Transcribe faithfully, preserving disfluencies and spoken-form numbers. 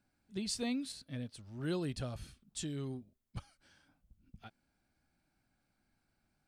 these things, and it's really tough to